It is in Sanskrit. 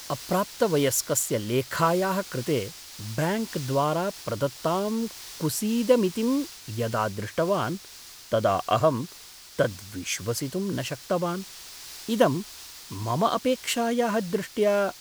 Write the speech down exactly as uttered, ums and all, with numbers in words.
अप्राप्तवयस्कस्य लेखायाः कृते ब्याङ्क् द्वारा प्रदत्तां कुसीदमितिं यदा दृष्टवान् तदा अहं तद् विश्वसितुं न शक्तवान्। इदं मम अपेक्षायाः दृष्ट्या